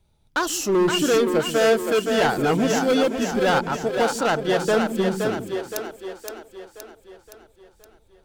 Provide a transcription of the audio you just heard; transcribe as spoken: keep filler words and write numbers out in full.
Aso nhwiren fɛfɛɛfɛ bi a n'ahosuo yɛ bibire a akokɔ sradeɛ dam mfimfini.